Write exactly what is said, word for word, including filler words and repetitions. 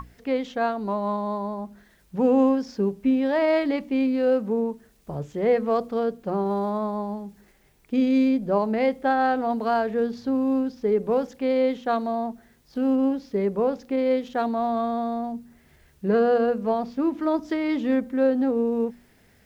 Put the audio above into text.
Qu'est charmant, vous soupirez les filles, vous passez votre temps, qui dormait à l'ombrage sous ces bosquets charmants, sous ces bosquets charmants. Le vent soufflant ses jupes nous